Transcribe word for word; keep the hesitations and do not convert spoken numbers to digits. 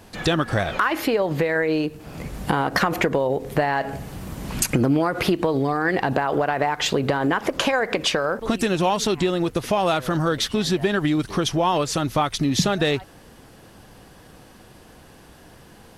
Democrat. I feel very uh, comfortable that the more people learn about what I've actually done, not the caricature. Clinton is also dealing with the fallout from her exclusive interview with Chris Wallace on Fox News Sunday.